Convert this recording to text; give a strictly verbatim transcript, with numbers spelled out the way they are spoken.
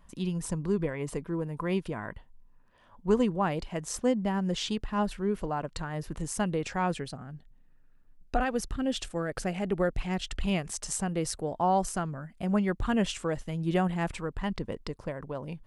eating some blueberries that grew in the graveyard. Willie White had slid down the sheep house roof a lot of times with his Sunday trousers on. But I was punished for it because I had to wear patched pants to Sunday school all summer, and when you're punished for a thing, you don't have to repent of it, declared Willie.